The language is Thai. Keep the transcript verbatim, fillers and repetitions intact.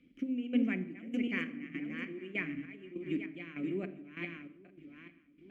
พรุ่งนี้เป็นวันหยุดราชการนะนะหรือยังหยุดยาวด้วย